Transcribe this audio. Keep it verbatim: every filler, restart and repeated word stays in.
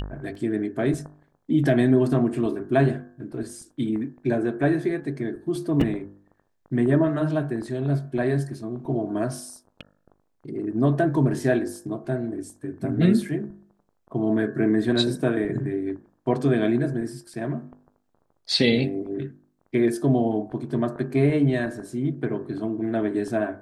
de aquí de mi país. Y también me gustan mucho los de playa. Entonces, y las de playa, fíjate que justo me, me llaman más la atención las playas que son como más, eh, no tan comerciales, no tan, este, tan Ujú. mainstream. Como me pre- mencionas Sí, esta de, de Puerto de Galinas, me dices que se llama, sí, eh, que es como un poquito más pequeñas, así, pero que son una belleza